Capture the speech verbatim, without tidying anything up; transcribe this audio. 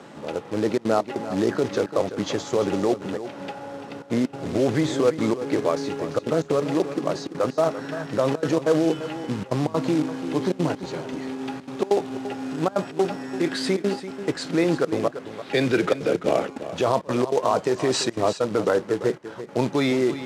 भारत में, लेकिन मैं आपको लेकर चलता हूँ पीछे स्वर्ग लोक में, कि वो भी स्वर्ग लोक के वासी थे। गंगा स्वर्ग लोक के वासी, गंगा गंगा जो है वो ब्रह्मा की पुत्री मानी जाती है। तो मैं आपको एक सीन एक्सप्लेन करूंगा इंद्र का दरबार, जहाँ पर लोग आते थे, सिंहासन पे बैठते थे, उनको ये